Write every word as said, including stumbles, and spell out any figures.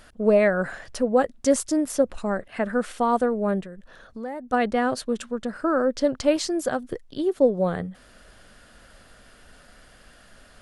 Where, to what distance apart, had her father wandered, led by doubts which were to her temptations of the evil one?